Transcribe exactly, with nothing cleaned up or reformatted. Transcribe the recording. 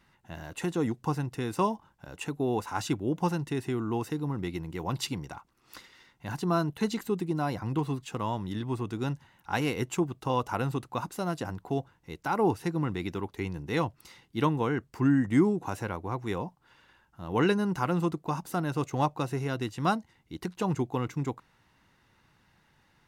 최저 육 퍼센트에서 최고 사십오 퍼센트의 세율로 세금을 매기는 게 원칙입니다. 하지만 퇴직소득이나 양도소득처럼 일부 소득은 아예 애초부터 다른 소득과 합산하지 않고 따로 세금을 매기도록 돼 있는데요. 이런 걸 분류과세라고 하고요. 원래는 다른 소득과 합산해서 종합과세해야 되지만 이 특정 조건을 충족